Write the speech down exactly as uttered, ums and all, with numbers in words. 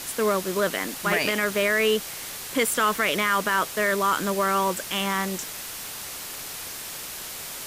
It's the world we live in. White right. men are very pissed off right now about their lot in the world, and